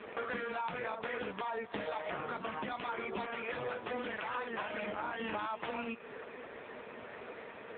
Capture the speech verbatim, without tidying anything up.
La vida verbal, la educación se llama igual que el funeral, animal,